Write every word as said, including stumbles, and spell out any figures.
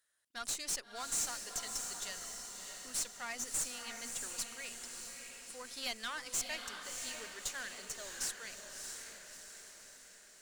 Malchus at once sought the tent of the general, whose surprise at seeing him enter was great, for he had not expected that he would return until the spring.